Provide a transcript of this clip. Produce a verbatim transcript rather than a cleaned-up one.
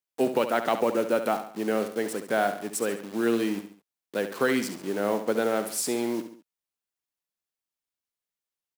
you know, things like that. It's like really like crazy, you know. But then I've seen